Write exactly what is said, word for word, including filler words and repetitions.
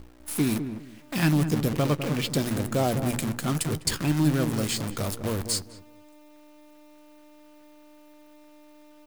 feet, and with the developed understanding of God, we can come to a timely revelation of God's words.